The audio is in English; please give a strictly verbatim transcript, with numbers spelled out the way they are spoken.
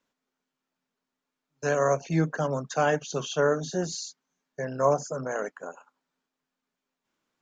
There are a few common types of services in North America.